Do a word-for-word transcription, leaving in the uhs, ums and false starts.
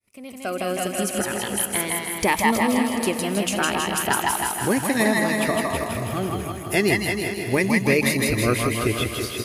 Photos of these brownies and definitely give them a try yourself. When can I have my chocolate? I'm hungry. Anyway, Wendy Bakes and Commercial Kitchens.